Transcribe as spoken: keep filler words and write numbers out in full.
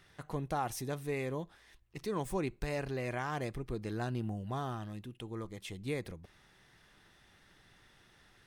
raccontarsi davvero e tirano fuori perle rare proprio dell'animo umano, di tutto quello che c'è dietro.